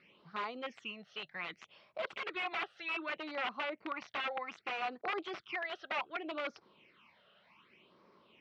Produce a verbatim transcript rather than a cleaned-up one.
behind-the-scenes secrets. It's going to be a must-see whether you're a hardcore Star Wars fan or just curious about one of the most